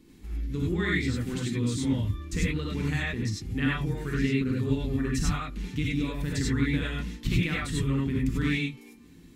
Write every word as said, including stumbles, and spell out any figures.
The Warriors are forced to go small. Take a look what happens. Now Horford is able to go up over the top, get the offensive rebound, kick out to an open three.